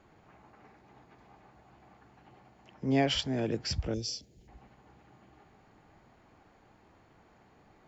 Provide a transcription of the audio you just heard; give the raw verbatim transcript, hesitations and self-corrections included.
няшный алиэкспресс